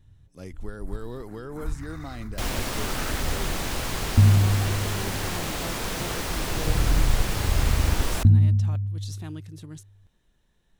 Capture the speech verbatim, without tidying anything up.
Like, where, where, where, where was your mind at? And I had taught, which is family consumers.